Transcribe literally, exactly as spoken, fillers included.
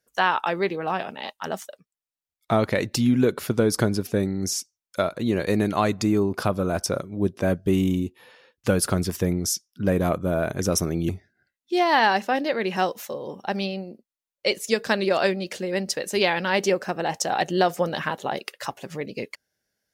that I really rely on it. I love them. Okay. Do you look for those kinds of things, uh, you know, in an ideal cover letter? Would there be those kinds of things laid out there? Is that something you... Yeah, I find it really helpful. I mean, it's your kind of your only clue into it. So yeah, an ideal cover letter, I'd love one that had like a couple of really good